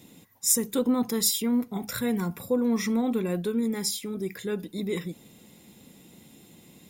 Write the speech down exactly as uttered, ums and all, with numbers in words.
Cette augmentation entraîne un prolongement de la domination des clubs ibériques.